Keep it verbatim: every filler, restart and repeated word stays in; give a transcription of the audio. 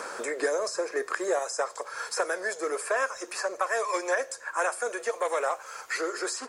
Du gain, ça je l'ai pris à Sartre. Ça m'amuse de le faire et puis ça me paraît honnête à la fin de dire, ben voilà, je, je cite